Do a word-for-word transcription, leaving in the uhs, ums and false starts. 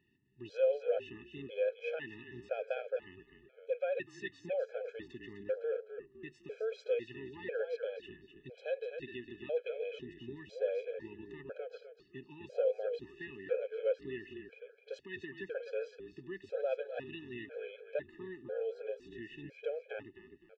Brazil, Russia, India, China, and South Africa invited six more countries to join the group. It's the first stage of a wider expansion intended to give developing nations more say in global governance. It also marks the failure of U S leadership. Despite their differences, the BRICS eleven evidently agree that current rules and institutions don't adequate.